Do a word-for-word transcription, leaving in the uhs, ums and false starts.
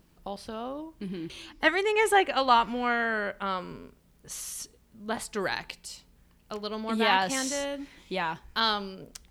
also. Mm-hmm. Everything is like a lot more um, s- less direct, a little more yes. backhanded. Yeah. Um,